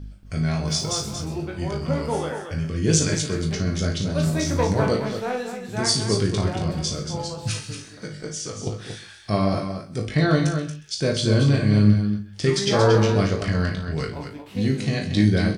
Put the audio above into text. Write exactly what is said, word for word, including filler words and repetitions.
analysis. Well, a little bit more critical there. Anybody is an expert in transactional Let's analysis anymore, but exactly this is what they talked about in Citizens. so, uh, the parent steps in and takes charge like a parent would. You can't do that